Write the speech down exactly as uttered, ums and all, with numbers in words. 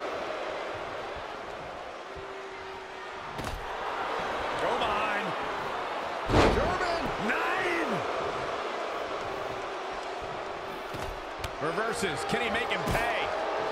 Go behind. German. Nine. Reverses. Can he make him pay?